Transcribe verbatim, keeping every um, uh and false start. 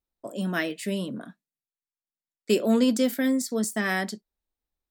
in my dream. The only difference was that